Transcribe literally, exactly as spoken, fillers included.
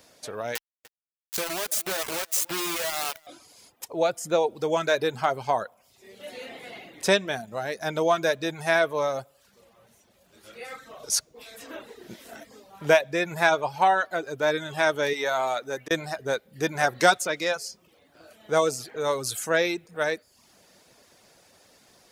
right? So what's the what's the uh, what's the the one that didn't have a heart? Tin Man, right? And the one that didn't have a that didn't have a heart, uh, that didn't have a uh, that didn't ha- that didn't have guts, I guess. That was that was afraid, right?